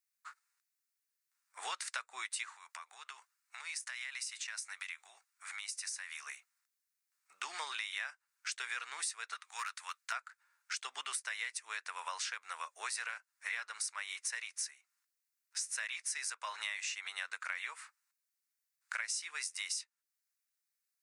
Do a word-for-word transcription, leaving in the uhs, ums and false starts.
Вот в такую тихую погоду мы и стояли сейчас на берегу вместе с Авилой. Думал ли я, что вернусь в этот город вот так, что буду стоять у этого волшебного озера рядом с моей царицей? С царицей, заполняющей меня до краев? Красиво здесь.